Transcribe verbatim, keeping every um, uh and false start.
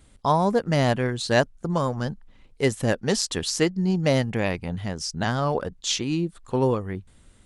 All that matters at the moment is that Mister Sydney Mandragon has now achieved glory.